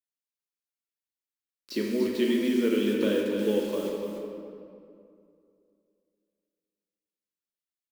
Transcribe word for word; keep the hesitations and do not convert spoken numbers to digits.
Тимур, телевизор летает плохо.